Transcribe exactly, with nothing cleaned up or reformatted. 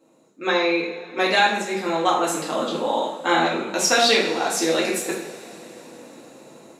my my dad has become a lot less intelligible, um, especially over the last year. Like it's, it's